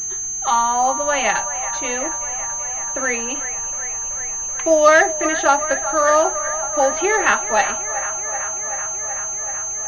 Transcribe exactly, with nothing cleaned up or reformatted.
all the way up. Two, three, four. Finish off the curl. Hold here halfway.